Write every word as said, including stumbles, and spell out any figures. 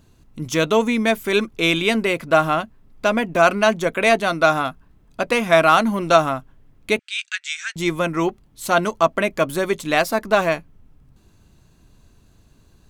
ਜਦੋਂ ਵੀ ਮੈਂ film "alien" ਦੇਖਦਾ ਹਾਂ ਤਾਂ ਮੈਂ ਡਰ ਨਾਲ ਜਕੜਿਆਂ ਜਾਂਦਾ ਹਾਂ ਅਤੇ ਹੈਰਾਨ ਹੁੰਦਾ ਹਾਂ ਕਿ ਕੀ ਅਜਿਹਾ ਜੀਵਨ ਰੂਪ ਸਾਨੂੰ ਆਪਣੇ ਕਬਜ਼ੇ ਵਿੱਚ ਲੈ ਸਕਦਾ ਹੈ।